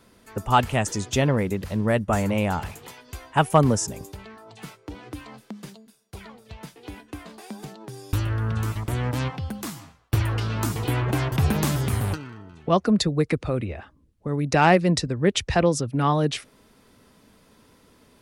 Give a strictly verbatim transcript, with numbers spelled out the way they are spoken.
The podcast is generated and read by an A I. Have fun listening. Welcome to Wikipedia, where we dive into the rich petals of knowledge.